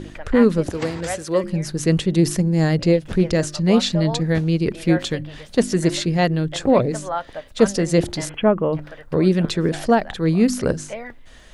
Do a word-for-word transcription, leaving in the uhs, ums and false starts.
prove of the way Missus Wilkins was introducing the idea of predestination into her immediate future, just as if she had no choice, just as if to struggle or even to reflect were useless.